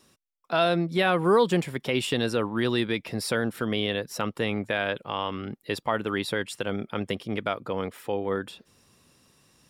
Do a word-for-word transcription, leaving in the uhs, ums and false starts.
Um, yeah, rural gentrification is a really big concern for me, and it's something that um, is part of the research that I'm I'm thinking about going forward.